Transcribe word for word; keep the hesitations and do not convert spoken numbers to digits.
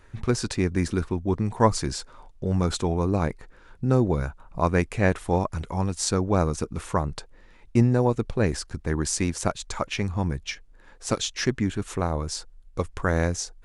simplicity of these little wooden crosses, almost all alike. Nowhere are they cared for and honoured so well as at the front. In no other place could they receive such touching homage, such tribute of flowers, of prayers,